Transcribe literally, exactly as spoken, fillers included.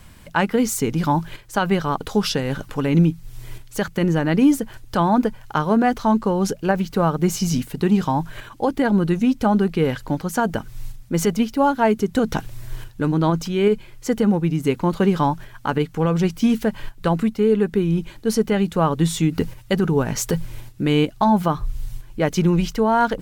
Agresser l'Iran s'avéra trop cher pour l'ennemi. Certaines analyses tendent à remettre en cause la victoire décisive de l'Iran au terme de huit ans de guerre contre Saddam. Mais cette victoire a été totale. Le monde entier s'était mobilisé contre l'Iran avec pour l'objectif d'amputer le pays de ses territoires du sud et de l'ouest. Mais en vain. Y a-t-il une victoire